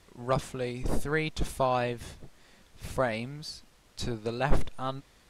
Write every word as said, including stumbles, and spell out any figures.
roughly three to five frames to the left and